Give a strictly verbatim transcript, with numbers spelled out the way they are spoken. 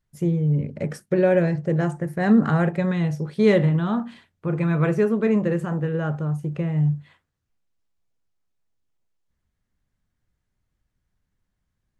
si exploro este Last F M, a ver qué me sugiere, ¿no? Porque me pareció súper interesante el dato, así que